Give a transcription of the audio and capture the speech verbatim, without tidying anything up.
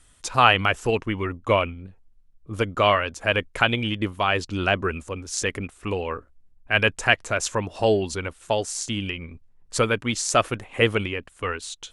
time I thought we were gone. The guards had a cunningly devised labyrinth on the second floor, and attacked us from holes in a false ceiling, so that we suffered heavily at first.